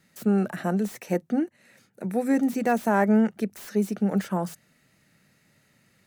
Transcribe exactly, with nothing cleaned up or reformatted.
Handelsketten. Wo würden Sie da sagen, gibt es Risiken und Chancen?